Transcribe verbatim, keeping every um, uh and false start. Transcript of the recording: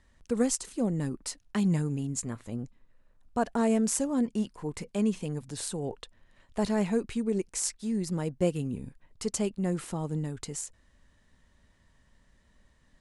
The rest of your note I know means nothing, but I am so unequal to anything of the sort that I hope you will excuse my begging you to take no farther notice.